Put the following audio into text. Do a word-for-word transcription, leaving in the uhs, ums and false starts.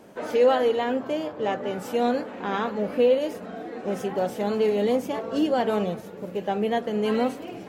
Lleva adelante la atención a mujeres en situación de violencia y varones, porque también atendemos